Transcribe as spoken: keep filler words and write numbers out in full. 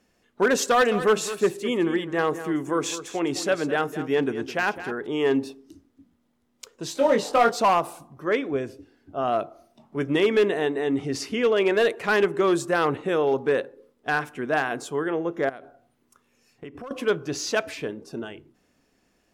We're going to start in verse fifteen and read down through verse twenty-seven, down through the end of the chapter. And the story starts off great with uh, with Naaman and, and his healing, and then it kind of goes downhill a bit after that. So we're going to look at a portrait of deception tonight.